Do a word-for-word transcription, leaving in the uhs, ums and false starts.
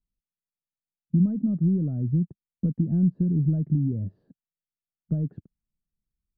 You might not realize it, but the answer is likely yes. By